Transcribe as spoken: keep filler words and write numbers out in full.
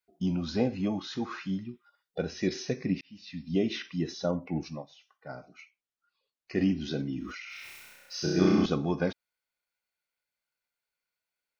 e nos enviou o seu Filho para ser sacrifício de expiação pelos nossos pecados. Queridos amigos, se Deus nos amou desta